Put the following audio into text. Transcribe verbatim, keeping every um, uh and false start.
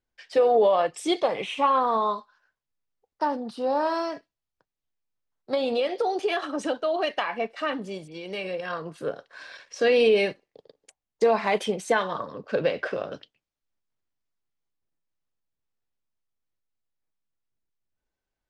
就我基本上感觉每年冬天好像都会打开看几集那个样子，所以就还挺向往魁北克的。